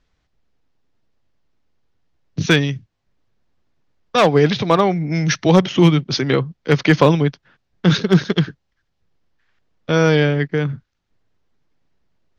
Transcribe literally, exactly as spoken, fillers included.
Sim. Não, eles tomaram um, um esporro absurdo, assim, meu. Eu fiquei falando muito. Ai, ai, cara.